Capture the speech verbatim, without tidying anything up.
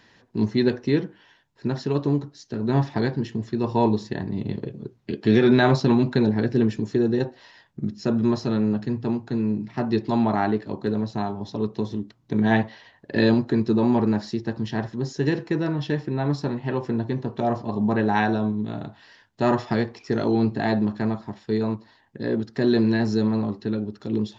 مفيدة كتير. في نفس الوقت ممكن تستخدمها في حاجات مش مفيدة خالص يعني. غير انها مثلا ممكن الحاجات اللي مش مفيدة ديت بتسبب مثلا انك انت ممكن حد يتنمر عليك او كده مثلا على وسائل التواصل الاجتماعي. آه، ممكن تدمر نفسيتك مش عارف. بس غير كده انا شايف انها مثلا حلوة في انك انت بتعرف اخبار العالم. آه، بتعرف حاجات كتير اوي وانت قاعد مكانك حرفيا. آه، بتكلم ناس زي ما انا قلت لك، بتكلم